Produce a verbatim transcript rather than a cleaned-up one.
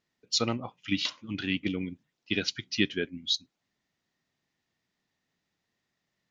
sondern auch Pflichten und Regelungen, die respektiert werden müssen.